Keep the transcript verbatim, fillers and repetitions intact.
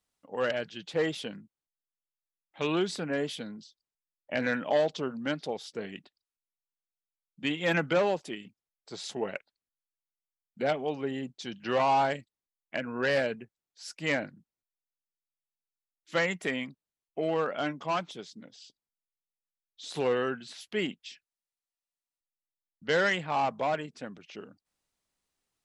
or agitation, hallucinations, and an altered mental state. The inability to sweat. That will lead to dry and red skin. Fainting or unconsciousness. Slurred speech. Very high body temperature.